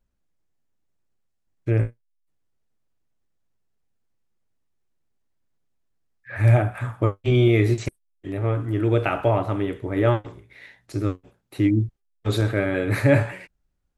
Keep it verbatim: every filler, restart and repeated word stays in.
是，我建议也是前，然后你如果打不好，他们也不会要你。这种体育都是很